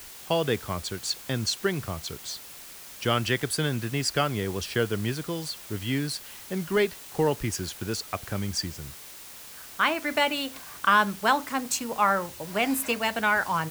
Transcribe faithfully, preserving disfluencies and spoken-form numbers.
holiday concerts, and spring concerts. John Jacobson and Denise Gagne will share their musicals, reviews, and great choral pieces for this upcoming season. Hi, everybody. Um, welcome to our Wednesday webinar on